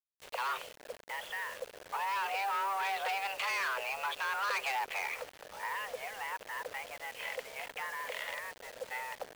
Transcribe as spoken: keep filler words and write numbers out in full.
Tom? Yes, sir. Well, you always leaving town. You must not like it up here. Well, you left. I figured that since you got out there, that uh,